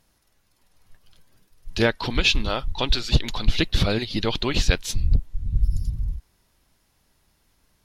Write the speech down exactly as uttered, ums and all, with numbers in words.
Der Commissioner konnte sich im Konfliktfall jedoch durchsetzen.